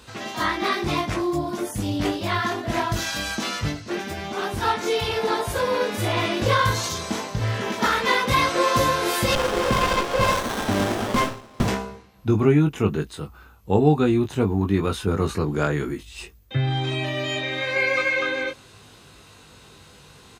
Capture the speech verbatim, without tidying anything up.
Pana nebusí a brož, odskočilo slunce još. Pana nebusí Dobro jutro, deco. Ovoga jutra budi vas Veroslav Gajović.